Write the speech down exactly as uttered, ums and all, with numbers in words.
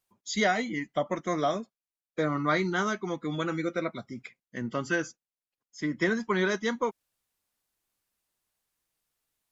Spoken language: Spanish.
Sí hay, y está por todos lados, pero no hay nada como que un buen amigo te la platique. Entonces, si tienes disponibilidad de tiempo,